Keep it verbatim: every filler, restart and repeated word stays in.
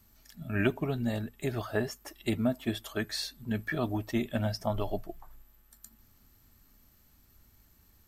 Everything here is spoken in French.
Le colonel Everest et Mathieu Strux ne purent goûter un instant de repos.